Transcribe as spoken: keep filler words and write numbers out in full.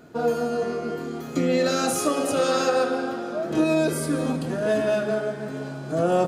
Et la senteur de son cœur.